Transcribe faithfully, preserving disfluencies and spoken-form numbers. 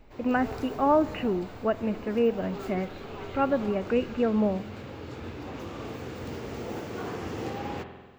It must be all true, what Mister Rayburn says, probably a great deal more.